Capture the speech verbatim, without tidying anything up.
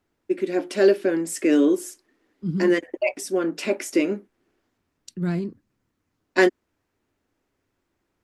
we could have telephone skills, mm-hmm. and then the next one texting. Right.